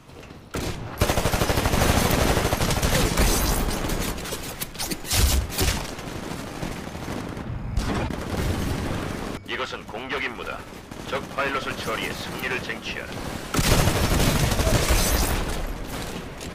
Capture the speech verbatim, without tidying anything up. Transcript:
이것은 공격 임무다. 적 파일럿을 처리해 승리를 쟁취하라.